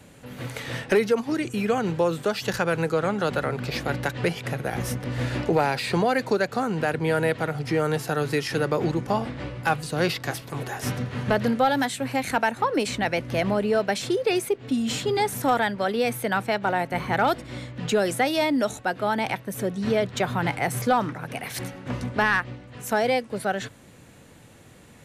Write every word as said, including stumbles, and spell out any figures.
رئیس جمهور ایران بازداشت خبرنگاران را در آن کشور تقبیح کرده است و شمار کودکان در میان پناهجویان سرازیر شده به اروپا افزایش کسب نموده است. به دنبال مشروع خبرها میشنوید که ماریا بشیر رئیس پیشین سارنوالی استیناف ولایت هرات جایزه نخبگان اقتصادی جهان اسلام را گرفت و سایر گزارش